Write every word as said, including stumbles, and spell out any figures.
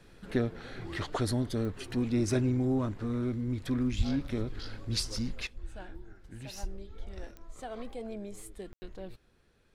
qui représente plutôt des animaux un peu mythologiques, mystiques. Ça, céramique, céramique animiste, tout à fait.